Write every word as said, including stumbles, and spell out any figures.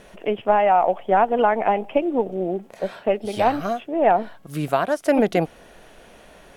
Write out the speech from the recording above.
Ich war ja auch jahrelang ein Känguru. Das fällt mir ja? gar nicht schwer. Wie war das denn mit dem?